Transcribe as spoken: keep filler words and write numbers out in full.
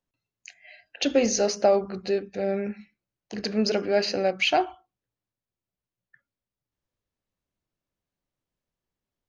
Czy byś został, gdybym, gdybym zrobiła się lepsza?